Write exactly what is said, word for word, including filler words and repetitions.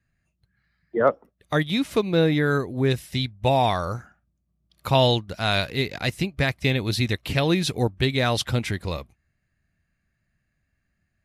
Yep. Are you familiar with the bar called, uh, it, I think back then it was either Kelly's or Big Al's Country Club?